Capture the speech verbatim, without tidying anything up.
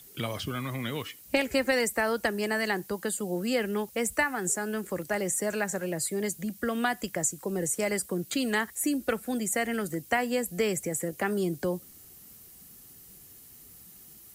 La basura no es un negocio. El jefe de Estado también adelantó que su gobierno está avanzando en fortalecer las relaciones diplomáticas y comerciales con China sin profundizar en los detalles de este acercamiento.